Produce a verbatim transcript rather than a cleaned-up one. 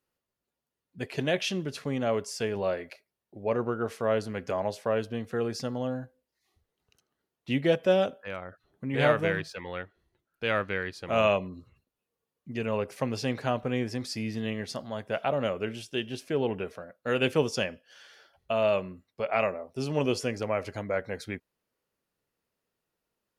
the connection between, I would say, like Whataburger fries and McDonald's fries being fairly similar. Do you get that? They are. When you they have are them? very similar. They are very similar. Um, you know, like from the same company, the same seasoning or something like that. I don't know. They're just they just feel a little different, or they feel the same. Um, but I don't know. This is one of those things I might have to come back next week.